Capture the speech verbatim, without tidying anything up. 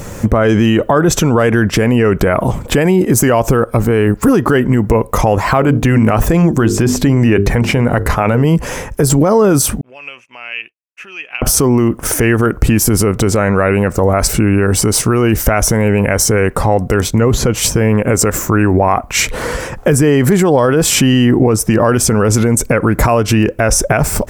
by the artist and writer Jenny Odell. Jenny is the author of a really great new book called How to Do Nothing, Resisting the Attention Economy, as well as one of my truly absolute favorite pieces of design writing of the last few years, this really fascinating essay called There's No Such Thing as a Free Watch. As a visual artist, she was the artist in residence at Recology S F,